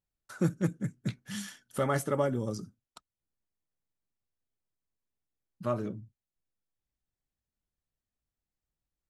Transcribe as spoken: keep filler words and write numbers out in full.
Foi mais trabalhosa. Valeu.